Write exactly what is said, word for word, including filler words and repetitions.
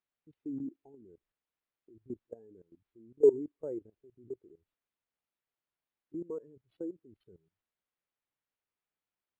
to see you honoured in his day and age. And Lord, we pray that as we look at this, we might have the same concern